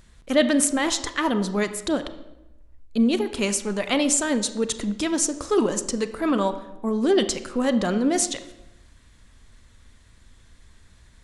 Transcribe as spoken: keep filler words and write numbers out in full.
It had been smashed to atoms where it stood. In neither case were there any signs which could give us a clue as to the criminal or lunatic who had done the mischief.